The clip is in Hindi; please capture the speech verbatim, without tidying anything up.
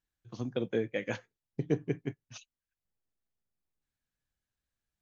पसंद करते हैं क्या क्या